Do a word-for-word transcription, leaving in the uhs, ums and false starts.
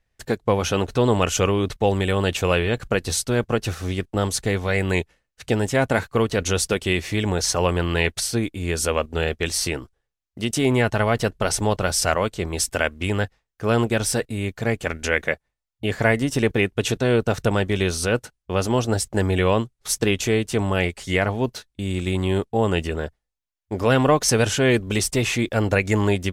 как по Вашингтону маршируют полмиллиона человек, протестуя против Вьетнамской войны. В кинотеатрах крутят жестокие фильмы «Соломенные псы» и «Заводной апельсин». Детей не оторвать от просмотра «Сороки», «Мистера Бина», «Кленгерса» и «Крэкерджека». Их родители предпочитают автомобили Z, возможность на миллион, встречаете Майк Ярвуд и линию Онедина. Глэм-рок совершает блестящий андрогинный дебют